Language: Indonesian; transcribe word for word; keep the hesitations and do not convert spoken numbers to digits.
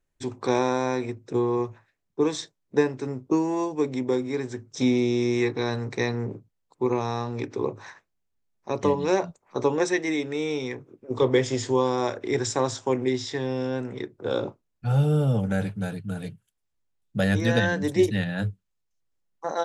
suka gitu. Terus dan tentu bagi-bagi rezeki ya kan kayak yang kurang gitu loh. Atau Ya, enggak ya. atau enggak saya jadi ini buka beasiswa Irsals Foundation gitu. Oh, menarik, menarik, menarik. Banyak juga ya Iya, jadi bisnisnya ya.